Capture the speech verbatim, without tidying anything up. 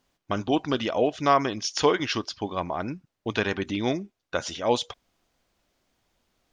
Man bot mir die Aufnahme ins Zeugenschutzprogramm an, unter der Bedingung, dass ich auspasse.